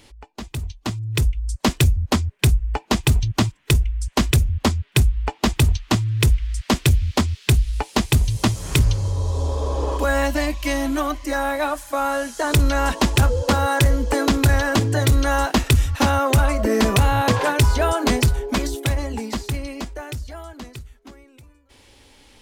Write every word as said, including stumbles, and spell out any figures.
Puede que no te haga falta nada, aparentemente nada. Hawaii de vacaciones, mis felicitaciones.